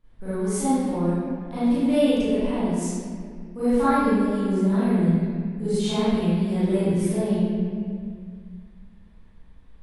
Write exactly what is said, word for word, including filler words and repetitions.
Her was sent for, and conveyed to the palace, where finding that he was an Ironman, whose champion he had lately slain,